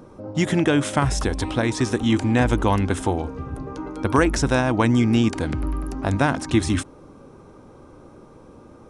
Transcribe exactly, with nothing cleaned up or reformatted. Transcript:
You can go faster to places that you've never gone before. The brakes are there when you need them, and that gives you